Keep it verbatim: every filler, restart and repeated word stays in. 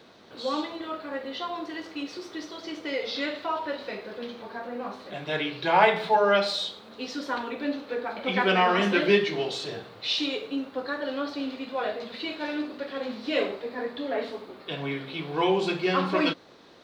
Oamenilor care deja au înțeles că Iisus Hristos este jertfa perfectă pentru păcatele noastre. And that He died for us. Iisus a murit pentru păcatele noastre. Even our individual sin. Și în păcatele noastre individuale, pentru fiecare lucru pe care eu, pe care tu l-ai făcut. And we, He rose again from the